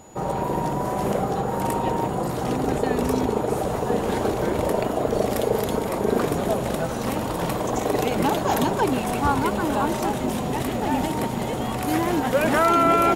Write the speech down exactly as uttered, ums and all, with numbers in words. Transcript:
中に入っちゃってる。